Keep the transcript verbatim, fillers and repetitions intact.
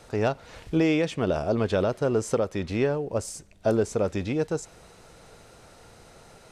ليشمل المجالات الاستراتيجية والاستراتيجية